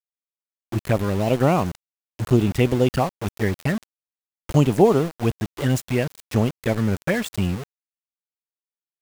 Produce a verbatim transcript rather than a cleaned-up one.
We cover a lot of ground, including Table A Talk with Gary Kemp, Point of Order with the N S P S Joint Government Affairs team,